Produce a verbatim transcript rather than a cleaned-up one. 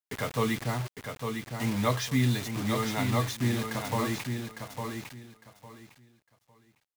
católica, católica. En Knoxville estudió en la Knoxville Catholic, Catholic, Catholic.